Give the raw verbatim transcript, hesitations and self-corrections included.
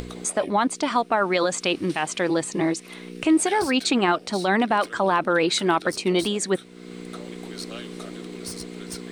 that wants to help our real estate investor listeners consider reaching out to learn about collaboration opportunities with